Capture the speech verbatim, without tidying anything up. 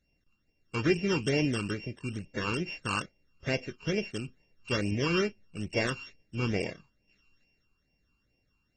Original band members included Darren Scott, Patrick Kennison, John Moyer, and Gus Mermore.